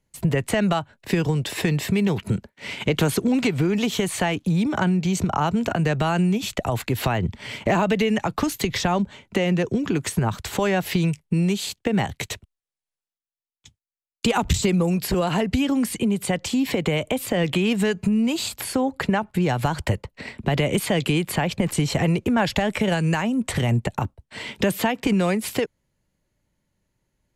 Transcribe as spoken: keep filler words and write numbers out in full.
Dezember für rund fünf Minuten. Etwas Ungewöhnliches sei ihm an diesem Abend an der Bahn nicht aufgefallen. Er habe den Akustikschaum, der in der Unglücksnacht Feuer fing, nicht bemerkt. Die Abstimmung zur Halbierungsinitiative der S R G wird nicht so knapp wie erwartet. Bei der S R G zeichnet sich ein immer stärkerer Nein-Trend ab. Das zeigt die neueste